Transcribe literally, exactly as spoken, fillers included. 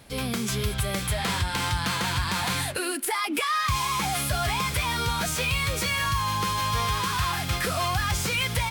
信じてた疑えそれでも信じろ壊して